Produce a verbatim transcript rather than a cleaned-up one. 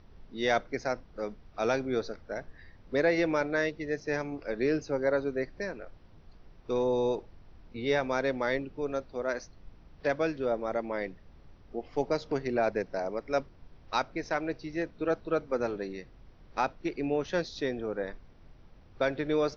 ये आपके साथ अ, अलग भी हो सकता है। मेरा ये मानना है कि जैसे हम रील्स वगैरह जो देखते हैं ना, तो ये हमारे माइंड को ना थोड़ा स्टेबल, जो है हमारा माइंड, वो फोकस को हिला देता है। मतलब आपके सामने चीजें तुरंत तुरंत बदल रही है, आपके इमोशंस चेंज हो रहे हैं कंटिन्यूअस